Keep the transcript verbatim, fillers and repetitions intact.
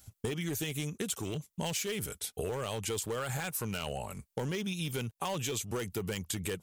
Maybe you're thinking, it's cool, I'll shave it, or I'll just wear a hat from now on, or maybe even, I'll just break the bank to get